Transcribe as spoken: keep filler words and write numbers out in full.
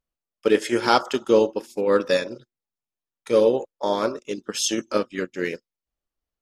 But if you have to go before then, go on in pursuit of your dream.